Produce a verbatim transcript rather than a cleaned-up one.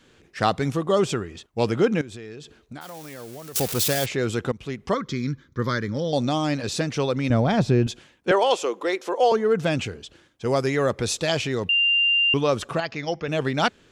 shopping for groceries. Well, the good news is, not only are wonderful pistachios a complete protein, providing all nine essential amino acids, they're also great for all your adventures. So whether you're a pistachio who loves cracking open every nut,